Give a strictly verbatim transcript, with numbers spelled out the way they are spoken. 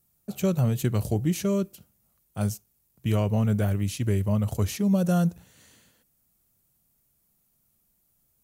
شد، همه چی به خوبی شد. از بیابان درویشی به ایوان خوشی اومدند.